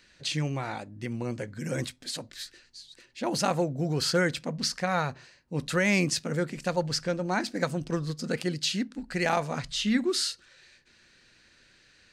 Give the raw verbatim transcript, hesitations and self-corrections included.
Tinha uma demanda grande, o pessoal já usava o Google Search para buscar o Trends, para ver o que estava buscando mais, pegava um produto daquele tipo, criava artigos.